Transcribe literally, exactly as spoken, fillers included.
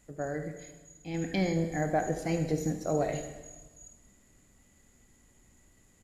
Berg and N are about the same distance away.